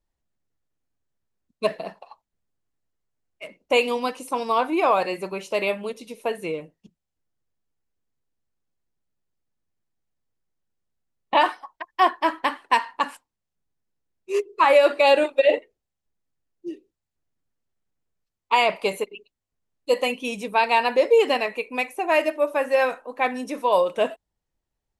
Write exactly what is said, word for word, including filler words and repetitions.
Tem uma que são nove horas, eu gostaria muito de fazer. Aí eu quero ver. Ah, é, porque você tem, você tem que ir devagar na bebida, né? Porque como é que você vai depois fazer o caminho de volta?